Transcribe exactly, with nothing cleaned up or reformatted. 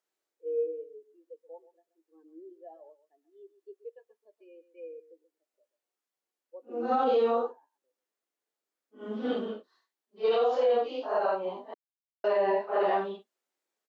eh, ir de compras con tu amiga o salir? ¿Qué, qué otra cosa te, te, te gusta hacer? No, yo... Yo soy autista también, para mí.